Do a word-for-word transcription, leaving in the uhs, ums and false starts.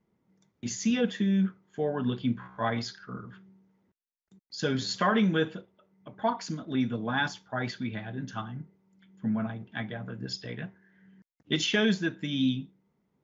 a C O two forward-looking price curve. So starting with approximately the last price we had in time, from when I, I gathered this data, it shows that the